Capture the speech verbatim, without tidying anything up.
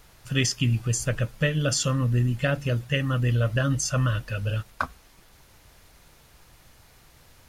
Affreschi di questa cappella sono dedicati al tema della danza macabra.